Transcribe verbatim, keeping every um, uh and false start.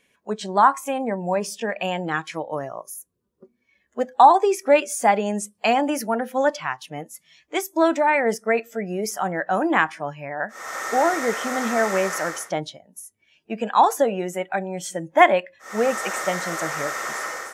which locks in your moisture and natural oils. With all these great settings and these wonderful attachments, this blow dryer is great for use on your own natural hair or your human hair wigs or extensions. You can also use it on your synthetic wigs, extensions, or hair pieces.